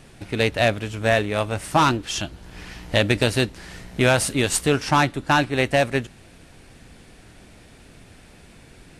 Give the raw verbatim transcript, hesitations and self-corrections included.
calculate average value of a function, uh, because it, you are, you're still trying to calculate average